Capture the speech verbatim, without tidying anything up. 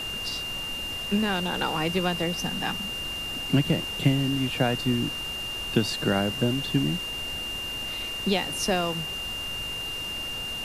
No, no, no. I do understand them. Okay. Can you try to describe them to me? Yeah, so